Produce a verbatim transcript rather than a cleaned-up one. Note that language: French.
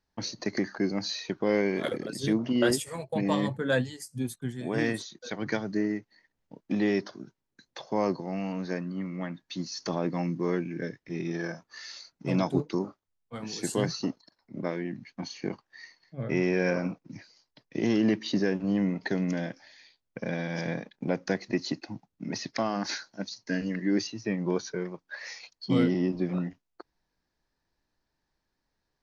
En citer quelques-uns, je sais pas, euh, Ouais, j'ai vas-y. Bah, si oublié, tu veux, on compare un mais peu la liste de ce que j'ai vu. ouais, j- j'ai regardé les tr- trois grands animes, One Piece, Dragon Ball et, euh, et Naruto. Naruto. Ouais, Je moi sais pas aussi. si, bah oui, bien sûr. Ouais. Et, euh, et les petits animes comme euh, euh, l'Attaque des Titans. Mais c'est pas un, un petit anime, lui aussi c'est une grosse œuvre qui Ouais. est devenue